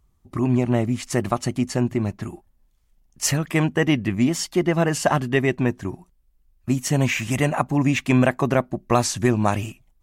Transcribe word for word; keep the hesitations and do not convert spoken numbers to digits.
průměrné výšce dvacet centimetrů. Celkem tedy dvě stě devadesát devět metrů. Více než jeden a půl výšky mrakodrapu Place Ville Marie.